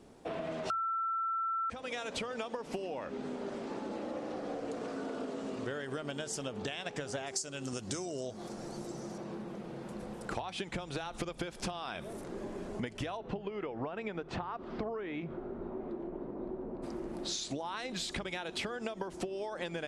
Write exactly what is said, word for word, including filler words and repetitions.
Coming out of turn number four. Very reminiscent of Danica's accident in the duel. Caution comes out for the fifth time. Miguel Paludo running in the top three. Slides coming out of turn number four, and then